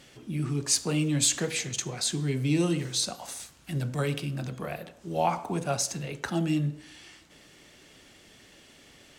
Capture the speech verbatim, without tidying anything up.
You who explain your scriptures to us, who reveal yourself in the breaking of the bread, walk with us today. Come in